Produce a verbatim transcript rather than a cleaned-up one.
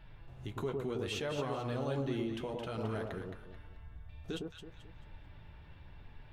equipped with a Chevron L M D twelve ton record. This